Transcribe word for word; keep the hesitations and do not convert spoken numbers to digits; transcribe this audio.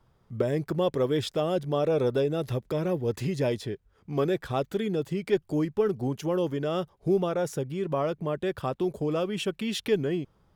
બેંકમાં પ્રવેશતાં જ મારા હૃદયના ધબકારા વધી જાય છે, મને ખાતરી નથી કે કોઈ પણ ગૂંચવણો વિના હું મારા સગીર બાળક માટે ખાતું ખોલાવી શકીશ કે નહીં.